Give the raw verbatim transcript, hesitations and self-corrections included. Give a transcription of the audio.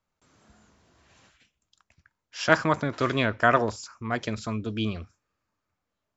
шахматный турнир карлос маккенсон дубинин